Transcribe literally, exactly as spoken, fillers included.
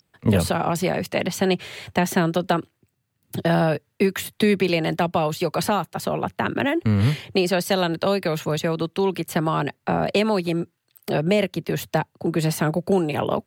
jossain asiayhteydessä, niin tässä on tota, ö, yksi tyypillinen tapaus, joka saattaisi olla tämmöinen. Mm-hmm. Niin se olisi sellainen, että oikeus voisi joutua tulkitsemaan ö, emojin ö, merkitystä, kun kyseessä on kuin kunnianloukkaus.